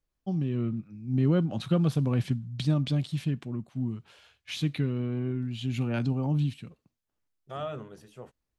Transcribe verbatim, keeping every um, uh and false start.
Mais, euh, mais ouais, en tout cas, moi, ça m'aurait fait bien, bien kiffer pour le coup. Euh, Je sais que j'ai- j'aurais adoré en vivre, tu vois. Ah, non, mais c'est sûr.